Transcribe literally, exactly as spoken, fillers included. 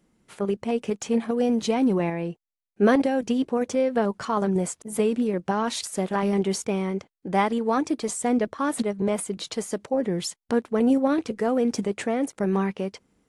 Felipe Coutinho in January. Mundo Deportivo columnist Xavier Bosch said, "I understand that he wanted to send a positive message to supporters, but when you want to go into the transfer market,